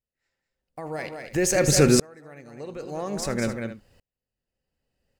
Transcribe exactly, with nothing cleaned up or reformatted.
All right, this episode is already running a little bit long, so I'm going to